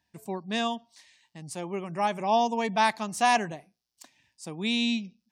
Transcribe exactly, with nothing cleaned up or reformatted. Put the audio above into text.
to Fort Mill. And so we're going to drive it all the way back on Saturday. So we